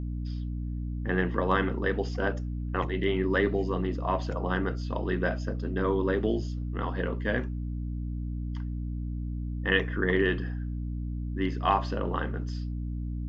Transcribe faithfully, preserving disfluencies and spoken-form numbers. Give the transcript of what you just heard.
And then for alignment label set, I don't need any labels on these offset alignments, so I'll leave that set to no labels, and I'll hit OK. And it created these offset alignments.